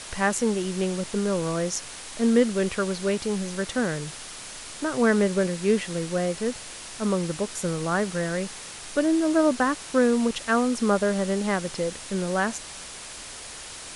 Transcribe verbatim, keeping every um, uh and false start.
passing the evening with the Milroys, and Midwinter was waiting his return. Not where Midwinter usually waited, among the books in the library, but in the little back room which Allan's mother had inhabited in the last